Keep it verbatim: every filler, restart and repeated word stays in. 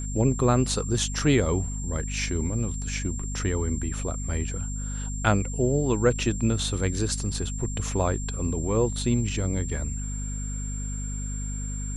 One glance at this trio, writes Schumann of the Schubert Trio in B-flat major, and all the wretchedness of existence is put to flight, and the world seems young again.